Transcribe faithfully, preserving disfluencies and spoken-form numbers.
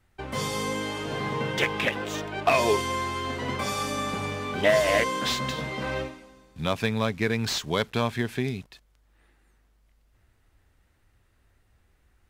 Tickets out. Next. Nothing like getting swept off your feet.